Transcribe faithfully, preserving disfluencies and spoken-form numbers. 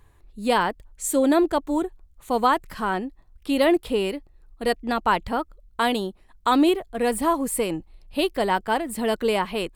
यात सोनम कपूर, फवाद खान, किरण खेर, रत्ना पाठक आणि आमिर रझा हुसेन हे कलाकार झळकले आहेत.